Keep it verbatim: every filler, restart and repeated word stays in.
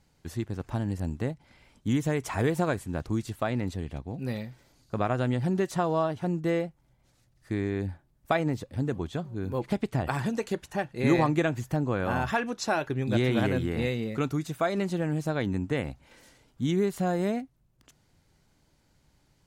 수입해서 파는 회사인데 이 회사의 자회사가 있습니다. 도이치 파이낸셜이라고. 네. 그러니까 말하자면 현대차와 현대 그 파이낸셜 현대 뭐죠? 그 뭐, 캐피탈. 아 현대 캐피탈. 예. 이 관계랑 비슷한 거예요. 아, 할부차 금융 같은 예, 거 하는. 예, 예. 예, 예. 그런 도이치 파이낸셜이라는 회사가 있는데 이 회사의